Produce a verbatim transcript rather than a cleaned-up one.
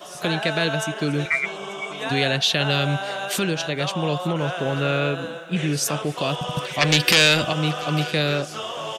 sokkal inkább elveszi tőlünk időjelesen um, fölösleges, monoton uh, időszakokat, amik, uh, amik, amik uh,